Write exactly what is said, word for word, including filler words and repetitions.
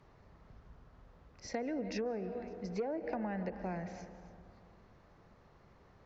салют джой сделай команда класс